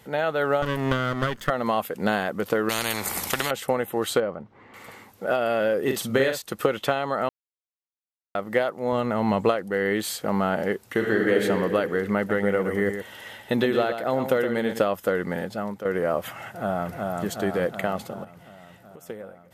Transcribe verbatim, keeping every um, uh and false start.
Now they're running, I uh, may turn them off at night, but they're running pretty much twenty-four seven. Uh, it's best to put a timer on. I've got one on my blackberries, on my drip irrigation on my blackberries. May bring it over here and do like on thirty minutes, off thirty minutes, on thirty off. Um, uh, just do that constantly. We'll see how that goes.